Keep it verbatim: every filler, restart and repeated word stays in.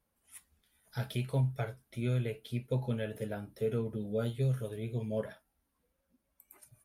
Aquí compartió el equipo con el delantero uruguayo Rodrigo Mora.